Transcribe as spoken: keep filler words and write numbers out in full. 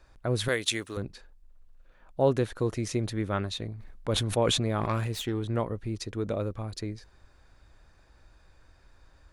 I was very jubilant. All difficulty seemed to be vanishing, but unfortunately our history was not repeated with the other parties.